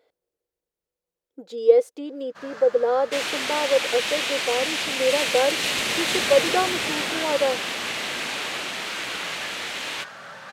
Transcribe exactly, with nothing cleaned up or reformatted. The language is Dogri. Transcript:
जीऐस्सटी नीति बदलाऽ दे संभावत असर दे बारे च मेरा डर किश बधदा मसूस होआ दा ऐ।